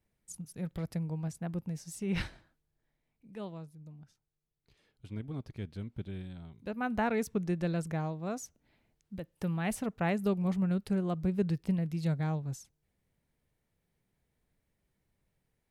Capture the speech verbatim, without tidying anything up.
ir protingumas nebūtinai susiję. Galvos didumas. Žinai, būna tokie džemperiai. Bet man daro įspūdį didelės galvas, bet to my surprise dauguma žmonių turi labai vidutinio dydžio galvas.